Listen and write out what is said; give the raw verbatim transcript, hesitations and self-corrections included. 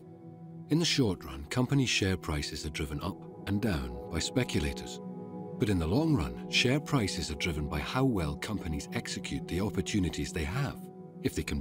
In the short run, company share prices are driven up and down by speculators. But in the long run, share prices are driven by how well companies execute the opportunities they have. If they can